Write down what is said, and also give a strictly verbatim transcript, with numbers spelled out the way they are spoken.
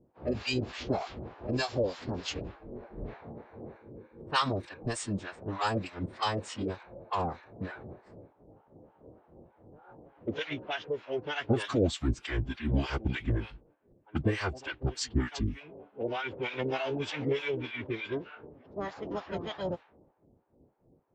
and being shot in the whole country. Some of the passengers arriving on flights here are nervous. Of course we're scared that it will happen again, but they have stepped up security.